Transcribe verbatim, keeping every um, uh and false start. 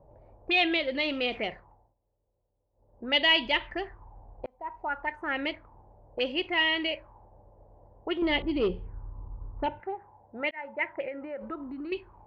téeméer nay mètre médaille jakk e quatre fois quatre cents mètres e hitande ujuna ɗiɗi sappo médaille jakk e nder dogdi ndi